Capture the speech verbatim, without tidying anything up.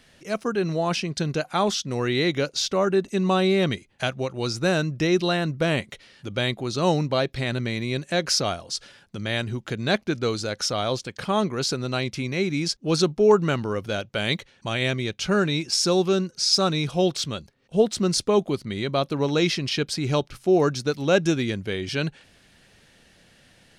The effort in Washington to oust Noriega started in Miami at what was then Dadeland Bank. The bank was owned by Panamanian exiles. The man who connected those exiles to Congress in the nineteen eighties was a board member of that bank, Miami attorney Sylvan Sonny Holtzman. Holtzman spoke with me about the relationships he helped forge that led to the invasion.